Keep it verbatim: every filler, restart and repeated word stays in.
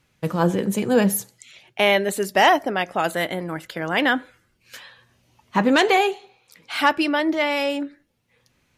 My closet in Saint Louis. And this is Beth in my closet in North Carolina. Happy Monday. Happy Monday.